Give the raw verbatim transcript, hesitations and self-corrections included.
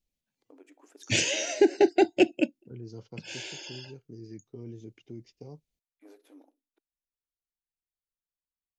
Ah bah, du coup, faites ce que vous voulez. Les infrastructures, tu veux dire, les écoles, les hôpitaux, et cetera. Exactement.